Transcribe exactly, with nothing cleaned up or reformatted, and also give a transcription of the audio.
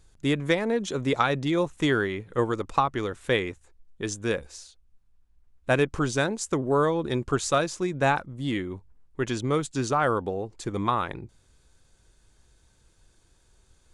The advantage of the ideal theory over the popular faith is this: that it presents the world in precisely that view which is most desirable to the mind.